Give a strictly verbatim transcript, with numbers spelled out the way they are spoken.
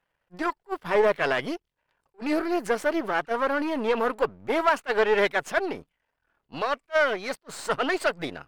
उद्योगको फाइदाका लागि उनीहरूले जसरी वातावरणीय नियमहरूको बेवास्ता गरिरहेका छन् नि, म त यस्तो सहनै सक्दिनँ।